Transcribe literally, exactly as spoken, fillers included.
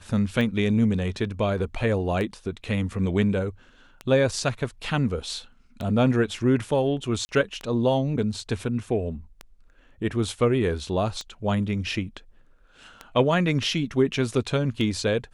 and faintly illuminated by the pale light that came from the window, lay a sack of canvas, and under its rude folds was stretched a long and stiffened form. It was Ferrier's last winding sheet. A winding sheet which, as the turnkey said,